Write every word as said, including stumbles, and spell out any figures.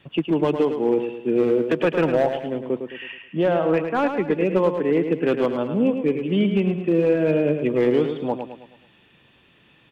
mokyklų vadovus, taip pat ir mokslininkus. Jie laisviausiai galėdavo prieiti prie duomenų ir lyginti įvairius mokymus.